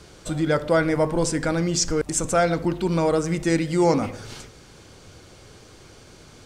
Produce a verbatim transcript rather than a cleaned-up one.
Обсудили актуальные вопросы экономического и социально-культурного развития региона.